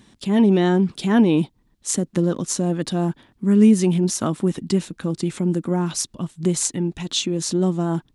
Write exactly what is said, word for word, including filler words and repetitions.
"Canny, man, canny," said the little servitor, releasing himself with difficulty from the grasp of this impetuous lover.